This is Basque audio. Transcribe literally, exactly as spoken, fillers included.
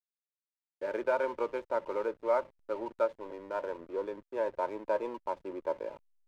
Herritarren protesta koloretsuak, segurtasun indarren biolentzia eta agintarien pasibitatea.